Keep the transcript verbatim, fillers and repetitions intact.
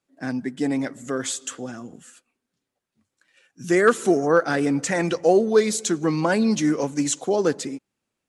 and beginning at verse twelve. Therefore, I intend always to remind you of these qualities,